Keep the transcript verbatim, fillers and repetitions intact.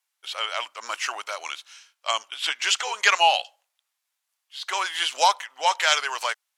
So I, I'm not sure what that one is. Um, so just go and get them all. Just go, just walk, walk out of there with like